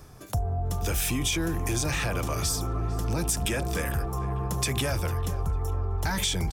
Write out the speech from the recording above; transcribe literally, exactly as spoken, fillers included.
The future is ahead of us. Let's get there. Together. Action